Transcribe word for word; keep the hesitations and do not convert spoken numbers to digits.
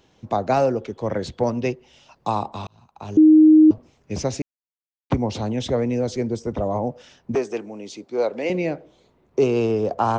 pagado lo que corresponde a, a, a la, es así. En los últimos años se ha venido haciendo este trabajo desde el municipio de Armenia. Eh, ha